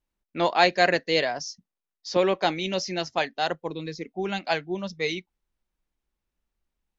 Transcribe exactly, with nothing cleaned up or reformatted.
No hay carreteras, solo caminos sin asfaltar por donde circulan algunos vehículos.